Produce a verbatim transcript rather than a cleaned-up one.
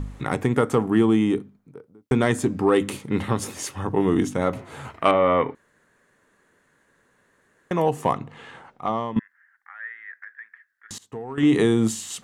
And I think that's a really a nice break in terms of these Marvel movies to have. Uh, and all fun. Um, I, I think the story is